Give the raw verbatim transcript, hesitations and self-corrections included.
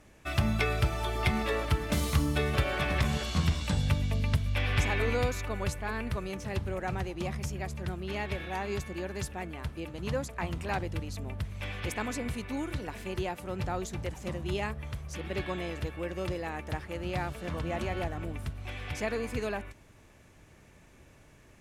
Saludos, ¿cómo están? Comienza el programa de viajes y gastronomía de Radio Exterior de España. Bienvenidos a Enclave Turismo. Estamos en Fitur, la feria afronta hoy su tercer día, siempre con el recuerdo de la tragedia ferroviaria de Adamuz. Se ha reducido la